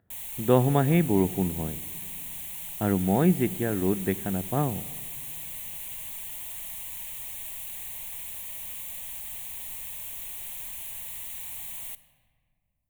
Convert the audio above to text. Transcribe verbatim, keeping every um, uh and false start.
দহ মাহেই বৰষুণ হয় আৰু মই যেতিয়া ৰ'দ দেখা নাপাওঁ